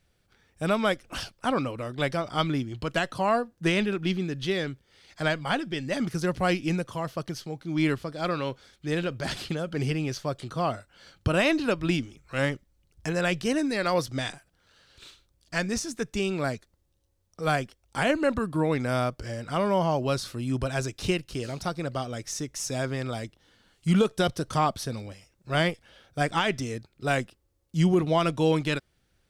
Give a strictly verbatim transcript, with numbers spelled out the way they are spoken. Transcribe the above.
And I'm like, I don't know, dog. Like, I'm leaving. But that car, they ended up leaving the gym. And I might have been them because they were probably in the car fucking smoking weed or fuck, I don't know. They ended up backing up and hitting his fucking car. But I ended up leaving, right? And then I get in there and I was mad. And this is the thing, like, like, I remember growing up, and I don't know how it was for you, but as a kid, kid, I'm talking about like six, seven, like, you looked up to cops in a way, right? Like I did. Like, you would want to go and get a